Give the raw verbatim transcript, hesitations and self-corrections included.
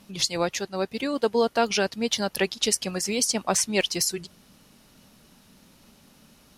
нынешнего отчетного периода было также отмечено трагическим известием о смерти судьи